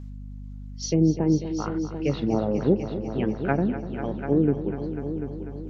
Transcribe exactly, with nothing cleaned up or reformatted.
Cent anys fa que es mor algú i encara el cul li cura.